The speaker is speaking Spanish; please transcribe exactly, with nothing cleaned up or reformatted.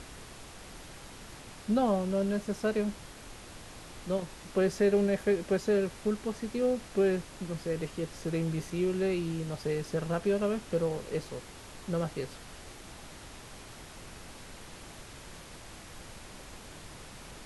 No, no es necesario. No, puede ser un efe- puede ser full positivo, puedes, no sé, elegir ser invisible y, no sé, ser rápido a la vez, pero eso, no más que eso.